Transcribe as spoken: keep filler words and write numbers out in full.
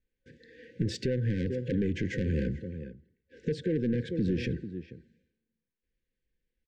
and still have a major triad. Let's go to the next position.